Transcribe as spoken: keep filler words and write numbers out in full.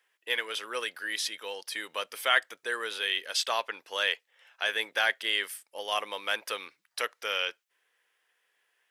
and it was a really greasy goal too. But the fact that there was a, a stop and play, I think that gave a lot of momentum, took the